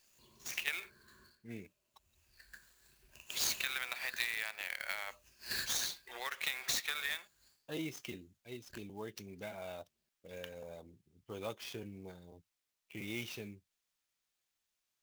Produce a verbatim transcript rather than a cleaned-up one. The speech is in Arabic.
سكيل؟ ايه سكيل من ناحية ايه يعني؟ آه working skill يعني؟ اي سكيل اي سكيل working بقى برودكشن كرييشن